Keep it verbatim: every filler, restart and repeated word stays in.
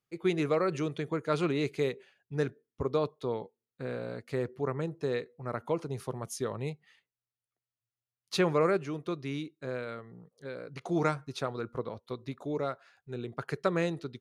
E quindi il valore aggiunto in quel caso lì è che nel prodotto eh, che è puramente una raccolta di informazioni c'è un valore aggiunto di, ehm, eh, di cura, diciamo, del prodotto, di cura nell'impacchettamento, di